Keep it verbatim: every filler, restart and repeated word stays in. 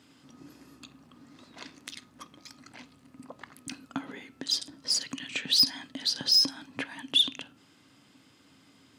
Arab's signature scent is a sun-drenched